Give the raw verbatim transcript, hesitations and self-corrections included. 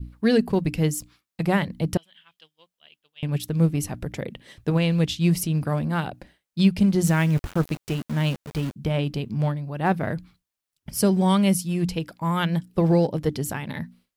really cool because, again, it doesn't have to look like the way in which the movies have portrayed, the way in which you've seen growing up. You can design your perfect date night, date day, date morning, whatever, so long as you take on the role of the designer.